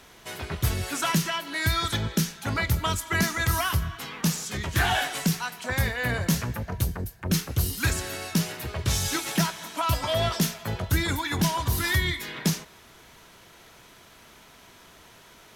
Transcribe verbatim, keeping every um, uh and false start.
'Cause I got music to make my spirit rock. See, yes, I can. Listen, you got the power, be who you want to be.